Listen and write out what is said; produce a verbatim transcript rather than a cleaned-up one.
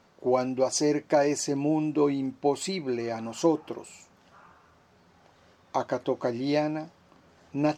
cuando acerca ese mundo imposible a nosotros. Ακατοκαλίανα, να